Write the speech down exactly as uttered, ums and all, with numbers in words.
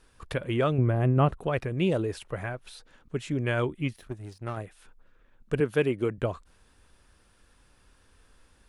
To a young man, not quite a nihilist perhaps, but you know, eats with his knife, but a very good doctor.